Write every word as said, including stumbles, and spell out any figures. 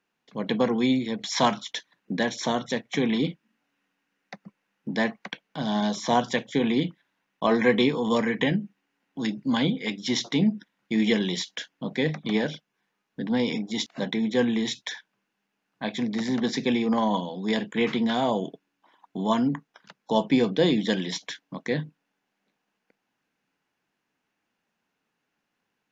whatever we have searched, that search actually that uh, search actually already overwritten with my existing user list. Okay, here with my exist that user list, actually this is basically, you know, we are creating a one copy of the user list. Okay,